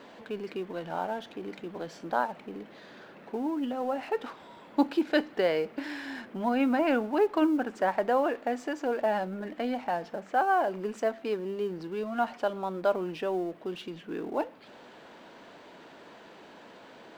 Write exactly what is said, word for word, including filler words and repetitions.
كاين اللي كيبغي الهراج، كاين اللي كيبغي الصداع، كاين اللي كل واحد وكيفاش داير. المهم غير هو يكون مرتاح، هذا هو الاساس والاهم من اي حاجه. صا الجلسه فيه بالليل زويونه، حتى المنظر والجو وكلشي زويون.